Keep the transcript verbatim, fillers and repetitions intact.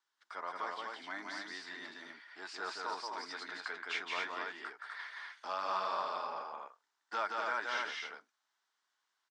В Карабахе, к моим сведениям, если осталось-то несколько человек. А, так, дальше.